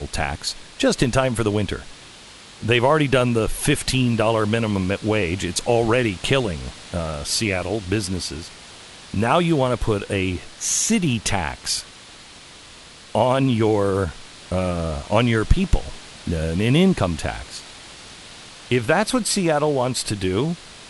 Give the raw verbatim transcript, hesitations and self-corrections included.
tax just in time for the winter. They've already done the fifteen dollars minimum wage. It's already killing uh, Seattle businesses. Now you want to put a city tax on your uh, on your people, uh, an income tax. If that's what Seattle wants to do,